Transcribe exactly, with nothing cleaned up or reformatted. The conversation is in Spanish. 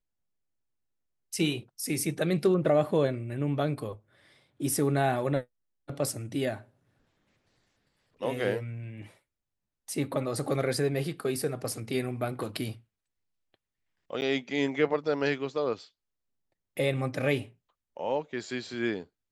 Sí, sí, sí, también tuve un trabajo en, en un banco. Hice una, una pasantía. Ok. Em, sí, cuando, o sea, cuando regresé de México hice una pasantía en un banco aquí, Oye, ¿y qué- en qué parte de México estabas? en Monterrey. Ok, sí, sí, sí.